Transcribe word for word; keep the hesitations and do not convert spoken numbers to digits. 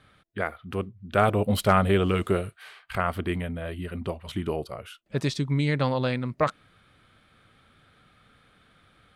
ja, door, daardoor ontstaan hele leuke, gave dingen uh, hier in het dorp als Lieder Oldhuis. Het is natuurlijk meer dan alleen een praktisch